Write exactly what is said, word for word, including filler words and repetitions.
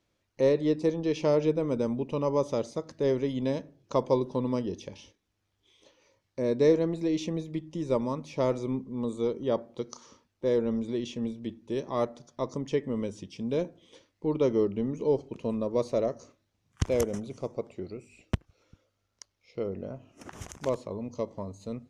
Eğer yeterince şarj edemeden butona basarsak devre yine kapalı konuma geçer. Devremizle işimiz bittiği zaman şarjımızı yaptık. Devremizle işimiz bitti. Artık akım çekmemesi için de burada gördüğümüz off butonuna basarak devremizi kapatıyoruz. Şöyle basalım, kapansın.